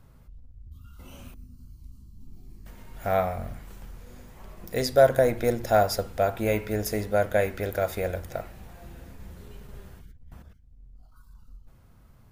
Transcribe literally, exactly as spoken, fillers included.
हाँ, इस बार का आईपीएल था सब बाकी आईपीएल से इस बार का आईपीएल काफ़ी अलग था।